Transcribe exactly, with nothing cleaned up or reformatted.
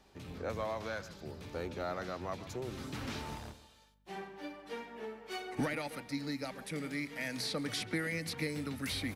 That's all I was asking for. Thank God I got my opportunity. Right off a D-League opportunity and some experience gained overseas.